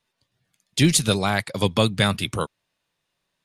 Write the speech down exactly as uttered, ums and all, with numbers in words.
Due to the lack of a bug bounty program.